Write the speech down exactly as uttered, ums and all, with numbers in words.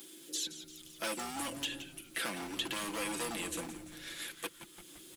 I have not come to do away with any of them.